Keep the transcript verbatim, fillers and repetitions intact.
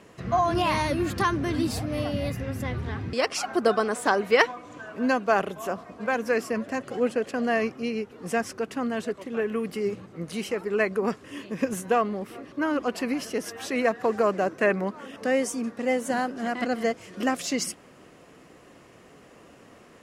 O nie, już tam byliśmy, jest masakra. Jak się podoba na Salwie? No bardzo, bardzo jestem tak urzeczona i zaskoczona, że tyle ludzi dzisiaj wyległo z domów. No oczywiście sprzyja pogoda temu. To jest impreza naprawdę dla wszystkich.